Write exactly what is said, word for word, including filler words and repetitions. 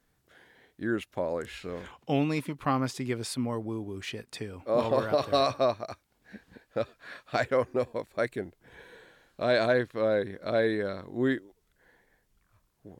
ears polished. So only if you promise to give us some more woo-woo shit too while we're up there. I don't know if I can. I I I, I uh, we